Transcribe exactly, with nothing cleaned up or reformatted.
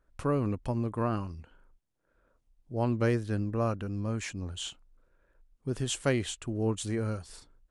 prone upon the ground, one bathed in blood and motionless, with his face towards the earth,